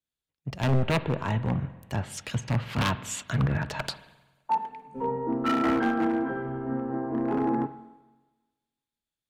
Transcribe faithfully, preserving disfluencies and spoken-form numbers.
mit einem Doppelalbum, das Christoph Raatz angehört hat.